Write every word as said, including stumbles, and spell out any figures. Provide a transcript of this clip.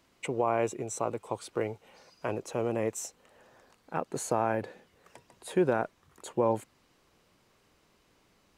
wires inside the clock spring, and it terminates out the side to that twelve